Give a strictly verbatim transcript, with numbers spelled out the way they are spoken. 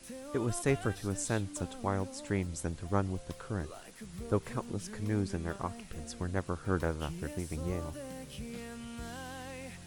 It was safer to ascend such wild streams than to run with the current, though countless canoes and their occupants were never heard of after leaving Yale.